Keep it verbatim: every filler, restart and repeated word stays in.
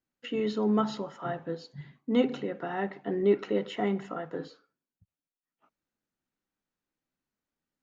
fusel muscle fibers, nuclear bag and nuclear chain fibers.